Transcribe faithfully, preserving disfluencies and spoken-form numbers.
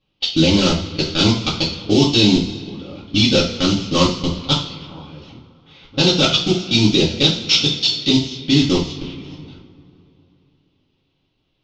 länger gesangfrei froh sind oder Lieder ganz neunzehnhundertachtzig vorhelfen. Meines Erachtens ging der erste Schritt ins Bildungswesen.